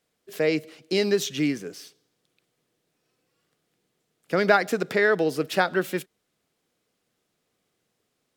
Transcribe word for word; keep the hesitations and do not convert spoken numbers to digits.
faith in this Jesus. Coming back to the parables of chapter fifteen.